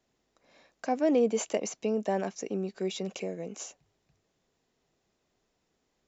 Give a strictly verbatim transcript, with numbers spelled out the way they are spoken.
currently this step is being done after immigration clearance